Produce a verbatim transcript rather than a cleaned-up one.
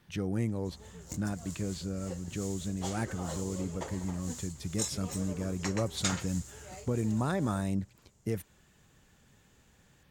Joe Ingles, not because of Joe's any lack of ability, but because, you know, to, to get something, you got to give up something. But in my mind, if